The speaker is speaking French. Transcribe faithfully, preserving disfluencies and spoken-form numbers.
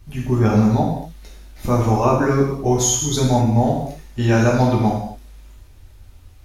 du Gouvernement, favorable au sous-amendement et à l'amendement.